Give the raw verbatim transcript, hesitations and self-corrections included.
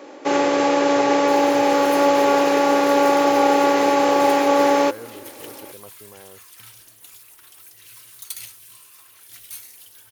ese tema así más